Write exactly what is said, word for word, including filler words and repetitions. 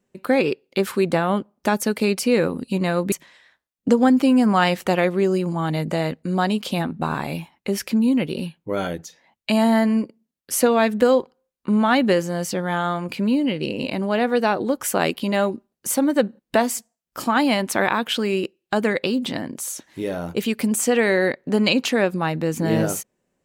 great. If we don't, that's okay too. You know, the one thing in life that I really wanted that money can't buy is community. Right. And so I've built my business around community and whatever that looks like. You know, some of the best clients are actually other agents. Yeah. If you consider the nature of my business,